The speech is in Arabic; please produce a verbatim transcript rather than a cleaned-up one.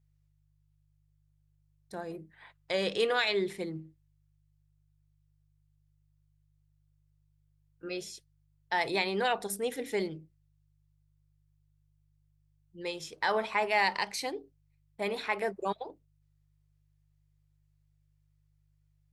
طيب. آه ايه نوع الفيلم؟ ماشي. آه يعني نوع تصنيف الفيلم. ماشي، اول حاجة اكشن، تاني حاجة دراما.